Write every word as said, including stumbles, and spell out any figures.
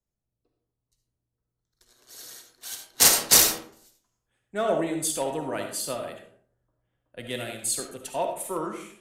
Now I'll reinstall the right side. Again, I insert the top first